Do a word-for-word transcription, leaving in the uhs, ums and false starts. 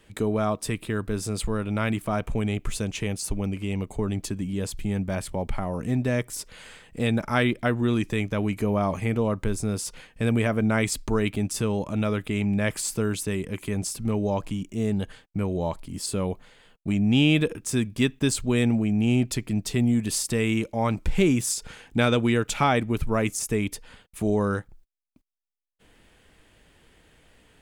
go out, take care of business. We're at a ninety-five point eight percent chance to win the game according to the E S P N Basketball Power Index. And I, I really think that we go out, handle our business, and then we have a nice break until another game next Thursday against Milwaukee in Milwaukee. So we need to get this win. We need to continue to stay on pace now that we are tied with Wright State for